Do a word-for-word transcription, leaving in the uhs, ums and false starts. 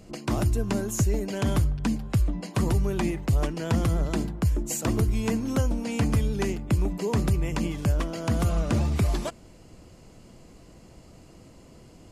පාටමල් සේනා කොමලේ පානා සමගියෙන් ලං වී නිල්ලේ ඉමුකෝ හිනහිලා